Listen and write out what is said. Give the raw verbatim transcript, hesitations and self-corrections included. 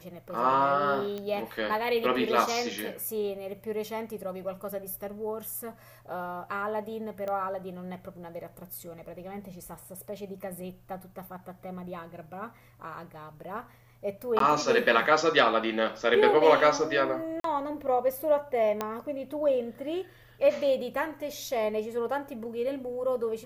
ce n'è poi ah, meraviglie, okay. magari nei più, recenti, sì, nelle più recenti trovi qualcosa di Star Wars, uh, Aladdin, però Aladdin non è proprio una vera attrazione, praticamente ci sta questa specie di casetta tutta fatta a tema di Agrabah, Agabra, e tu ah, sarebbe dentro... la casa di Aladdin, sarebbe proprio meno, la casa di Aladdin. No, non proprio, è solo a tema, quindi tu entri e vedi tante scene, ci sono tanti buchi nel muro dove ci